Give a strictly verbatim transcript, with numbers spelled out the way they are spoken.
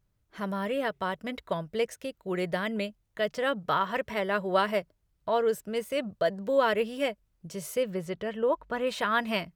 हमारे apartment complex के कूड़ेदान में कचरा बाहर फैला हुआ है और उसमें से बदबू आ रही है जिससे विज़िटर लोग परेशान हैं।